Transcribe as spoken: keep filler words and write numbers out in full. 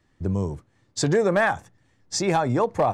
the move. So do the math. See how you'll profit.